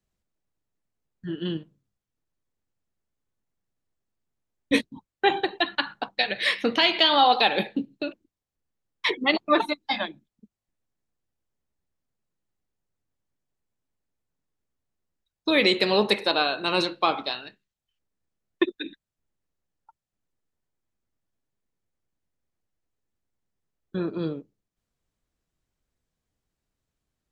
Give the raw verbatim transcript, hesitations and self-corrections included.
うんうん。わかる。その体感はわかる。何もしてないのに。トイレ行って戻ってきたらななじゅっパーセントみたいなね。うんうん。